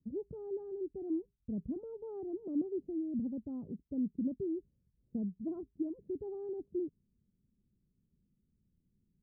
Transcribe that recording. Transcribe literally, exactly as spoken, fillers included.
बहुकालानन्तरं प्रथमवारं मम विषये भवता उक्तं किमपि सद्वाक्यं श्रुतवान् अस्मि।